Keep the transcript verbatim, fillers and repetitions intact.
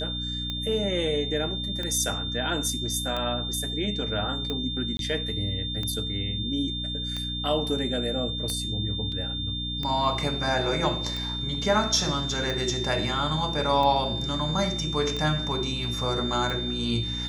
ed era molto interessante. Anzi, questa, questa creator ha anche un libro di ricette che penso che mi autoregalerò al prossimo mio compleanno. Oh, che bello! Io mi piace mangiare vegetariano, però non ho mai tipo il tempo di informarmi